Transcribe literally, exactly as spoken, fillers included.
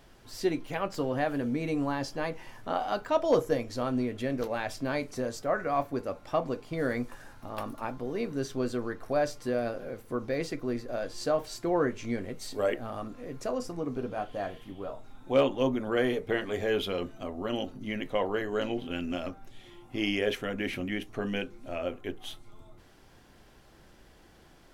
City Council having a meeting last night. Uh, a couple of things on the agenda last night. Uh, started off with a public hearing. Um, I believe this was a request uh, for basically uh, self-storage units. Right. Um, tell us a little bit about that, if you will. Well, Logan Ray apparently has a, a rental unit called Ray Rentals, and uh, he asked for an additional use permit. Uh, it's